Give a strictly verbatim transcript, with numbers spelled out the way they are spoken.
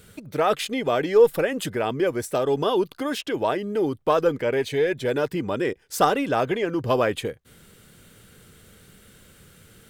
દ્રાક્ષની વાડીઓ French ગ્રામ્ય વિસ્તારોમાં ઉત્કૃષ્ટ વાઇનનું ઉત્પાદન કરે છે, જેનાથી મને સારી લાગણી અનુભવાય છે.